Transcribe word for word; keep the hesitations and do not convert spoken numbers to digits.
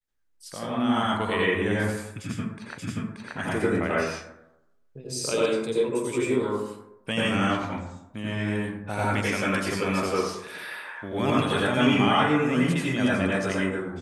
Só na correria, mas tudo em paz. É isso aí, não tem como fugir, não. Tem não, pô. E tava pensando aqui sobre nossos. O ano já estamos em maio, nem fiz minhas metas ainda